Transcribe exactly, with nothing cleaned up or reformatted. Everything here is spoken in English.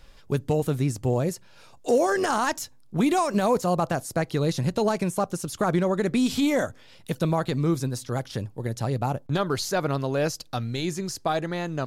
with both of these boys or not. We don't know. It's all about that speculation. Hit the like and slap the subscribe. You know, we're going to be here if the market moves in this direction. We're going to tell you about it. Number seven on the list, Amazing Spider-Man number